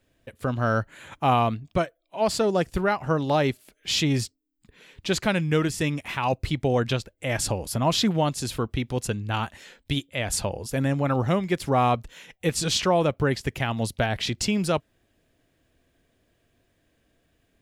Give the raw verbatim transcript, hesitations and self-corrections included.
from her. Um, but also like throughout her life, she's just kind of noticing how people are just assholes. And all she wants is for people to not be assholes. And then when her home gets robbed, it's a straw that breaks the camel's back. She teams up